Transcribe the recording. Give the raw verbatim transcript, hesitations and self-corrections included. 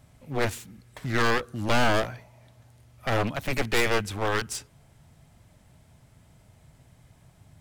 with your law. Um, I think of David's words.